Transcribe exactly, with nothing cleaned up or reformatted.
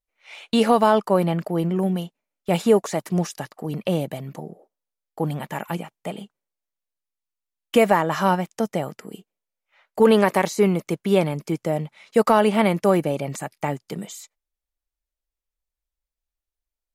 Iho valkoinen kuin lumi ja hiukset mustat kuin ebenpuu, kuningatar ajatteli. Keväällä haave toteutui. Kuningatar synnytti pienen tytön, joka oli hänen toiveidensa täyttymys.